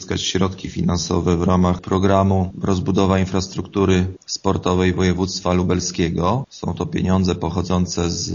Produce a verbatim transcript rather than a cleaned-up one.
środki finansowe w ramach programu rozbudowa infrastruktury sportowej województwa lubelskiego. Są to pieniądze pochodzące z